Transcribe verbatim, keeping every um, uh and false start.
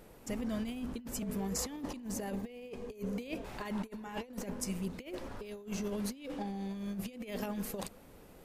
Vous avez donné une subvention qui nous avait aidé à démarrer nos activités et aujourd'hui, on vient de renforcer